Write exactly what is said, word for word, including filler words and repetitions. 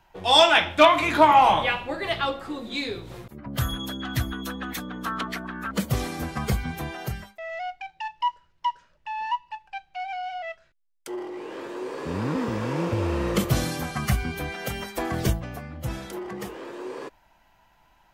Oh, like Donkey Kong! Yeah, we're gonna outcool you.